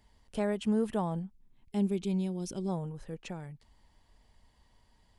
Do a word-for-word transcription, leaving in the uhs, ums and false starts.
Carriage moved on, and Virginia was alone with her charge.